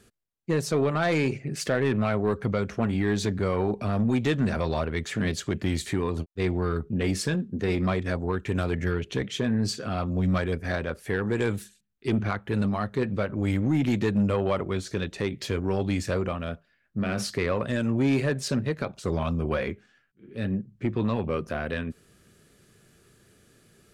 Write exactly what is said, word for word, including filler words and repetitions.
Yeah, so when I started my work about twenty years ago, um, we didn't have a lot of experience with these fuels. They were nascent. They might have worked in other jurisdictions. Um, we might have had a fair bit of impact in the market, but we really didn't know what it was going to take to roll these out on a mass scale. And we had some hiccups along the way, and people know about that. And